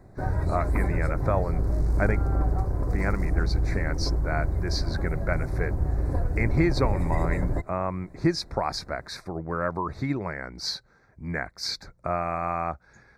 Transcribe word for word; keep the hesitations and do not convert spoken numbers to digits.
uh, in the N F L. And I think Bieniemy, there's a chance that this is going to benefit, in his own mind, um, his prospects for wherever he lands next. Uh,